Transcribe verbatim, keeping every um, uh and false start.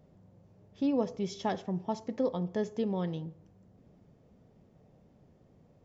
he was discharged from hospital on Thursday morning